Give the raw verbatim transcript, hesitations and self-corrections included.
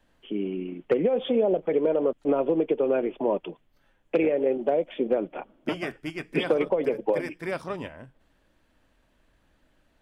έχει τελειώσει, αλλά περιμέναμε να δούμε και τον αριθμό του. τρία ενενήντα έξι Δέλτα. Πήγε, πήγε τρία, Ιστορικό χρο... για την πόλη. Τρία, τρία χρόνια, ε.